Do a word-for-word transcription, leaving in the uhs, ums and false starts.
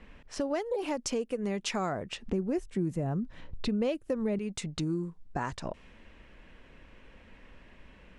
So when they had taken their charge, they withdrew them to make them ready to do battle.